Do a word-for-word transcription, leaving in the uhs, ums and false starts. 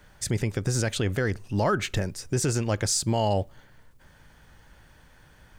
Makes me think that this is actually a very large tent. This isn't like a small